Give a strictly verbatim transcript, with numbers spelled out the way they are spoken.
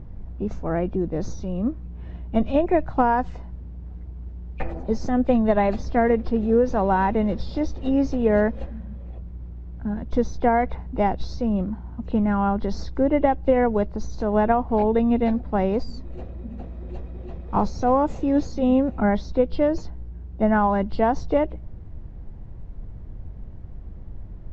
before I do this seam. And anchor cloth is something that I've started to use a lot, and it's just easier uh, to start that seam. Okay, now I'll just scoot it up there with the stiletto holding it in place. I'll sew a few seam or stitches, then I'll adjust it